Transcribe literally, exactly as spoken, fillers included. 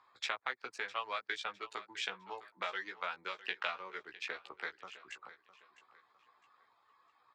چپک تا تهران باید بشم دو تا گوش مفت برای بنده که قراره به چرت و پرتاش گوش کنم.